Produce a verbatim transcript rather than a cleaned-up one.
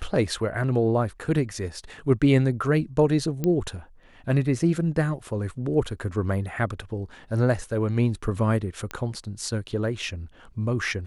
place where animal life could exist would be in the great bodies of water, and it is even doubtful if water could remain habitable unless there were means provided for constant circulation, motion,